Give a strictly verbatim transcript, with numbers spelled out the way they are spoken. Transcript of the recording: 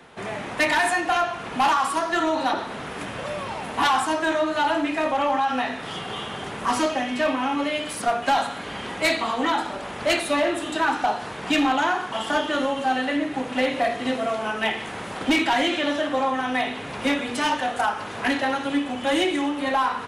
ते काय सांगतात, मला असाध्य रोग झाला, हा असाध्य रोग झाला, मी काय बरं होणार नाही, असं त्यांच्या मनामध्ये एक श्रद्धा असते, एक भावना असतात, एक स्वयंसूचना असतात की मला असाध्य रोग झालेले, मी कुठल्याही पॅटीने बरं होणार नाही, मी काही केलं तरी बरं होणार नाही, हे विचार करतात. आणि त्यांना तुम्ही कुठेही घेऊन गेला